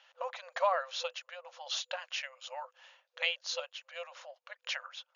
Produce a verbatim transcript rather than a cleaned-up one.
Who can carve such beautiful statues or paint such beautiful pictures?